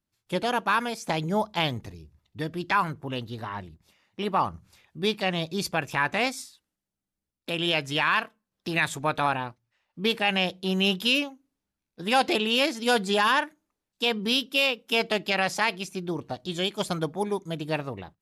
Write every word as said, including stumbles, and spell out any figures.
Και τώρα πάμε στα new entry. Debutant που λένε και οι Γάλλοι. Λοιπόν, μπήκανε οι Σπαρτιάτες .gr. Τι να σου πω τώρα. Μπήκανε η Νίκη. Δύο τελείες, δύο gr. Και μπήκε και το κερασάκι στην τούρτα. Η Ζωή Κωνσταντοπούλου με την καρδούλα.